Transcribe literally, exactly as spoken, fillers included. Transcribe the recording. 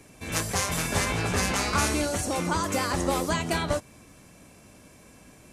Our mules will apologize for lack of a